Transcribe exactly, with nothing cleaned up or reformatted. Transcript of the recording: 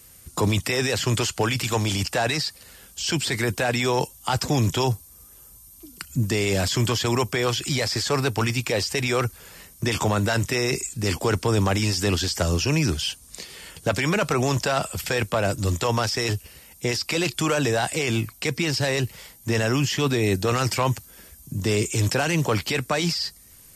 Comité de Asuntos Político-Militares, subsecretario adjunto de Asuntos Europeos y asesor de política exterior del comandante del Cuerpo de Marines de los Estados Unidos. La primera pregunta, Fer, para don Tomás, él, es ¿qué lectura le da él, qué piensa él del anuncio de Donald Trump de entrar en cualquier país